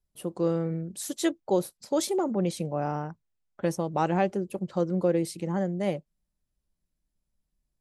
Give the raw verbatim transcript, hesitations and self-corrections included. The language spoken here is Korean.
조금 수줍고 소- 소심한 분이신 거야. 그래서 말을 할 때도 조금 더듬거리시긴 하는데